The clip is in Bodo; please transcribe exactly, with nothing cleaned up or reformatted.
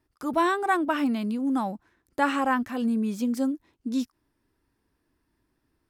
गोबां रां बाहायनायनि उनाव दाहार आंखालनि मिजिंजों गिख्रंथाव